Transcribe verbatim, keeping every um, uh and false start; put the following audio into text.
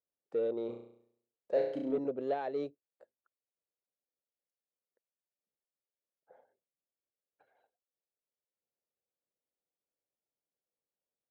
تاني، اتأكد منه بالله عليك.